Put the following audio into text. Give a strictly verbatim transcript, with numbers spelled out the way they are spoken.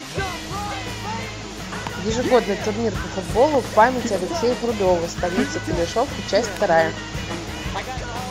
Ежегодный турнир по футболу в память Алексея Грубева, столица Кулешовки, часть вторая.